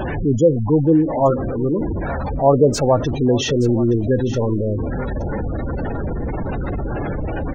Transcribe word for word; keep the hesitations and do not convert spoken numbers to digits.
You just Google or you know organs of articulation and you will get it on there.